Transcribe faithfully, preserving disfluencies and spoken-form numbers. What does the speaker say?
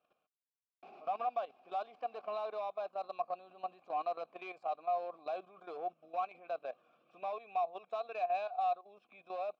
राम राम भाई, फिलहाल इस टाइम देखने लग रहे हो आप ऐसा मक्का न्यूज मंत्री चौहान और रत्ती के साथ में और लाइव जुड़ रहे हो बुआनी खेड़ा है। चुनावी माहौल चल रहा है और उसकी जो है